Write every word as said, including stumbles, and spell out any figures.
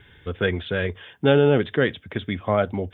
the thing saying, no, no, no, it's great. It's because we've hired more